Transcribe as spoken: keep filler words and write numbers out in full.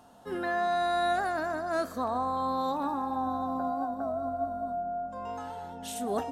khó suốt